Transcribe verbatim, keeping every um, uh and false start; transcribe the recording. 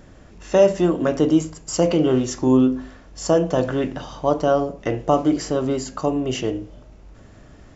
Fairfield Methodist Secondary School Santa Grand Hotel and Public Service Commission